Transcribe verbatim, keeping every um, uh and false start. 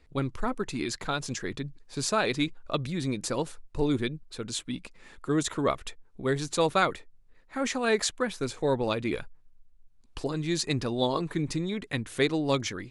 When property is concentrated, society, abusing itself, polluted, so to speak, grows corrupt, wears itself out. How shall I express this horrible idea? Plunges into long-continued and fatal luxury.